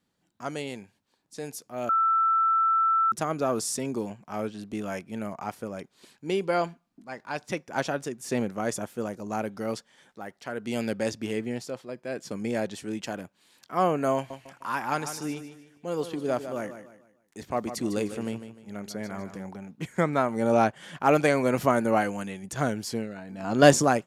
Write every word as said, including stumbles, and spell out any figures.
I mean, since uh the times I was single, I would just be like, you know, I feel like me, bro. Like I take, I try to take the same advice. I feel like a lot of girls like try to be on their best behavior and stuff like that. So me, I just really try to. I don't know. I honestly, one of those people that I feel like it's probably too late for me. You know what I'm saying? I don't think I'm gonna. I'm not gonna lie. I don't think I'm gonna find the right one anytime soon right now. Unless like